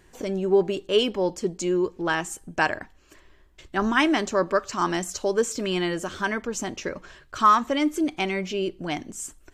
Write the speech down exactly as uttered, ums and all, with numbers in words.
and you will be able to do less better. Now, my mentor, Brooke Thomas, told this to me, and it is one hundred percent true. Confidence and energy wins.